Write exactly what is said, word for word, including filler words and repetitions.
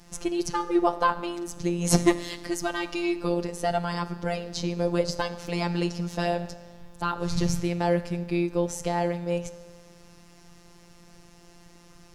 Can you tell me what that means, please? Because when I googled, it said I might have a brain tumour, which thankfully Emily confirmed. That was just the American Google scaring me.